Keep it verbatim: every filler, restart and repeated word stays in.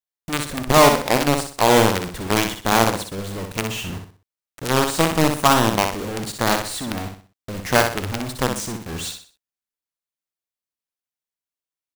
He was compelled almost hourly to wage battles for his location, but there was something fine about the old stag Sioux that attracted homestead seekers.